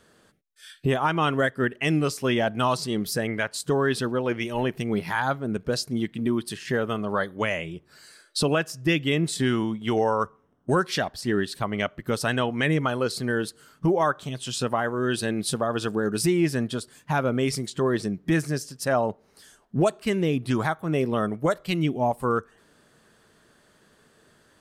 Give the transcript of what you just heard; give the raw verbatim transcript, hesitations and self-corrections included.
Yeah, I'm on record endlessly ad nauseum saying that stories are really the only thing we have, and the best thing you can do is to share them the right way. So let's dig into your workshop series coming up, because I know many of my listeners who are cancer survivors and survivors of rare disease and just have amazing stories in business to tell. What can they do? How can they learn? What can you offer?